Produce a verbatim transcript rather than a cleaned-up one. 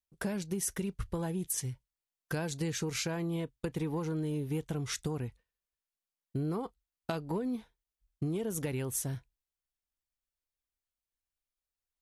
Каждый скрип половицы, каждое шуршание, потревоженные ветром шторы. Но огонь не разгорелся.